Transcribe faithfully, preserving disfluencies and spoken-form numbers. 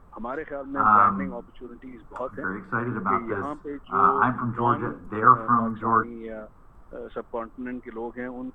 हमारे ख्याल में ब्रांडिंग अपॉर्चुनिटीज बहुत हैं। यहाँ पे जो I'm from Georgia, they're from Georgia, सब कॉन्टिनेंट के लोग हैं, उन